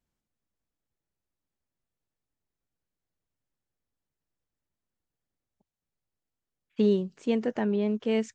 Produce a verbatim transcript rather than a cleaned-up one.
Sí, siento también que es